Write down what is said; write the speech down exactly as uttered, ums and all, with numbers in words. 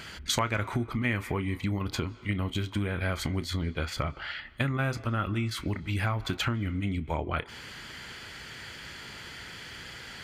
So I got a cool command for you if you wanted to, you know, just do that, have some widgets on your desktop. And last but not least would be how to turn your menu bar white.